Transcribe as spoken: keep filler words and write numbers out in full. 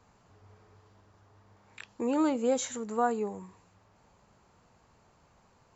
милый вечер вдвоем